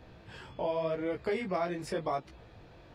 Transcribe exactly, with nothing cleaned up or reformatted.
और कई बार इनसे बात